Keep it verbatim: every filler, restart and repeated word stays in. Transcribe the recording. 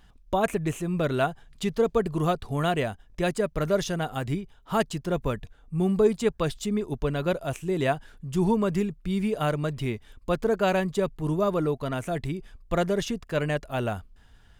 पाच डिसेंबरला चित्रपटगृहात होणाऱ्या त्याच्या प्रदर्शनाआधी हा चित्रपट मुंबईचे पश्चिमी उपनगर असलेल्या जुहूमधील पीव्हीआरमध्ये पत्रकारांच्या पूर्वावलोकनासाठी प्रदर्शित करण्यात आला.